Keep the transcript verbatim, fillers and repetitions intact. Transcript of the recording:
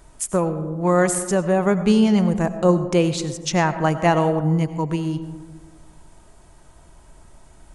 It's the worst I've ever been in with an audacious chap like that old Nickleby.